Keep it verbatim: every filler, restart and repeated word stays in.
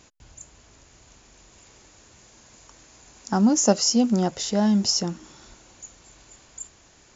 а мы совсем не общаемся